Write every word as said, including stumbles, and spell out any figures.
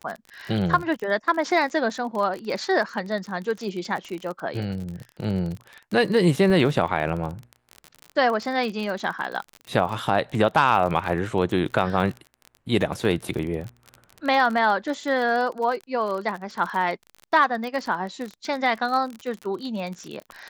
婚，嗯，他们就觉得他们现在这个生活也是很正常，就继续下去就可以。嗯嗯，那那你现在有小孩了吗？对，我现在已经有小孩了。小孩比较大了吗？还是说就刚刚一两岁几个月？没有没有，就是我有两个小孩，大的那个小孩是现在刚刚就读一年级，